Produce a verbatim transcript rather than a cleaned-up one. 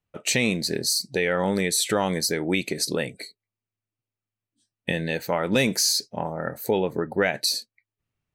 chains is they are only as strong as their weakest link. And if our links are full of regret